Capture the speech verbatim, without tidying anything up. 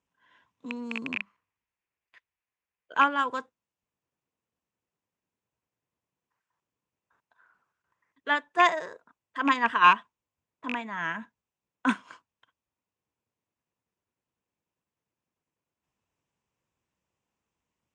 อืม แล้วเราก็ แล้วเจอ ทำไมล่ะคะ? ทำไมนะ?